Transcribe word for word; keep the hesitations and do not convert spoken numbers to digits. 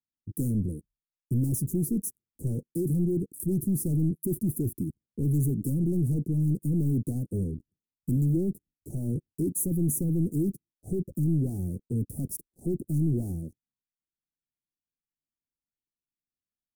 Gambler. In Massachusetts, call eight hundred, three two seven, five oh five oh or visit gambling helpline m a dot org. In New York, call eight seven seven eight, hope N Y or text HOPE-N Y.